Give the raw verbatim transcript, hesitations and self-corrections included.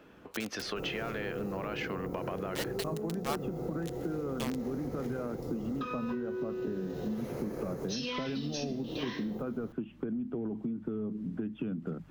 ființe sociale în orașul Babadag. Am pornit acest proiect din dorința de a sprijini familii aflate în dificultate, care nu au avut posibilitatea să-și permită o locuință decentă.